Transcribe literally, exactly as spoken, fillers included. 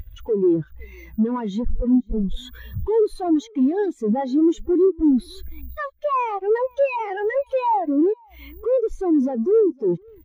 escolher, não agir por impulso. Quando somos crianças, agimos por impulso. Não quero, não quero, não quero, né? Quando somos adultos,